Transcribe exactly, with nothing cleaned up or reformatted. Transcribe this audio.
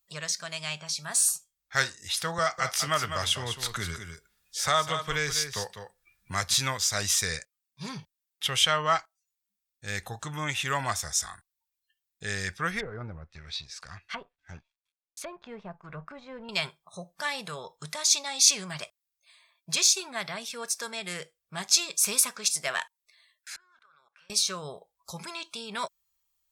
よろしくお願いいたします。はい、人が集まる場所を作るサードプレイスと街の再生。うん、著者は、えー、国分弘正さん。えー、プロフィールを読んでもらってよろしいですか。はい。はい、せんきゅうひゃくろくじゅうにねん、北海道歌志内市生まれ。自身が代表を務める町政策室では、風土の継承、コミュニティの